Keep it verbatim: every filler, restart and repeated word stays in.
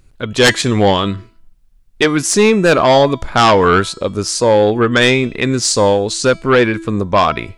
Objection one. It would seem that all the powers of the soul remain in the soul separated from the body.